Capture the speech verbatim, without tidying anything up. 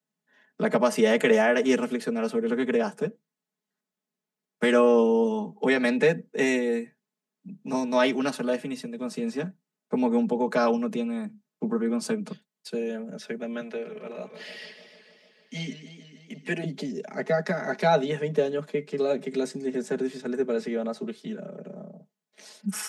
la capacidad de crear y reflexionar sobre lo que creaste. Pero obviamente eh, no, no hay una sola definición de conciencia, como que un poco cada uno tiene su propio concepto. Sí, exactamente, verdad. Y, y, pero y que acá, acá, acá diez, veinte años, ¿qué, qué, ¿qué clase de inteligencia artificial te parece que van a surgir, la verdad?